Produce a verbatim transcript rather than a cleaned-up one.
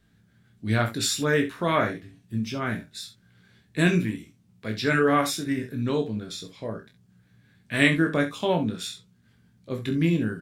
We have to slay pride in giants, envy by generosity and nobleness of heart, anger by calmness of demeanor